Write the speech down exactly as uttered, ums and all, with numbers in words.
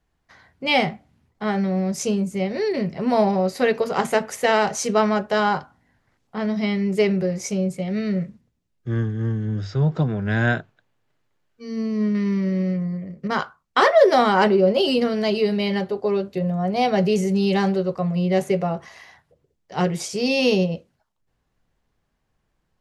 ね、あの、新鮮、もう、それこそ浅草、柴又、あの辺全部新鮮。うんうんうん、そうかもね。うーん、まあ、あるのはあるよね。いろんな有名なところっていうのはね。まあ、ディズニーランドとかも言い出せばあるし、